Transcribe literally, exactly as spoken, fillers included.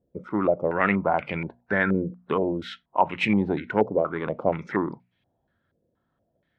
through like a running back, and then those opportunities that you talk about, they're going to come through.